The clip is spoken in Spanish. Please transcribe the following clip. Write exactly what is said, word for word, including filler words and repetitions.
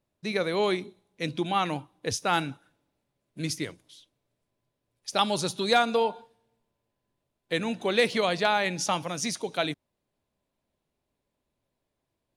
Diga de hoy, en tu mano están mis tiempos. Estamos estudiando en un colegio allá en San Francisco, California.